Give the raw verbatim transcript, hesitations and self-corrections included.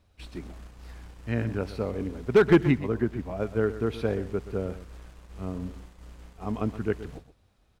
And uh, so anyway, but they're good people. They're good people. I, they're they're saved, but uh, um, I'm unpredictable.